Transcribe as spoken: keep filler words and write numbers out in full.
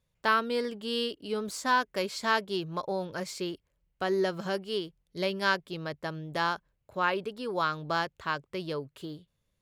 ꯇꯥꯃꯤꯜꯒꯤ ꯌꯨꯝꯁꯥ ꯀꯩꯁꯥꯒꯤ ꯃꯑꯣꯡ ꯑꯁꯤ ꯄꯜꯂꯚꯒꯤ ꯂꯩꯉꯥꯛꯀꯤ ꯃꯇꯝꯗ ꯈ꯭ꯋꯥꯏꯗꯒꯤ ꯋꯥꯡꯕ ꯊꯥꯛꯇ ꯌꯧꯈꯤ꯫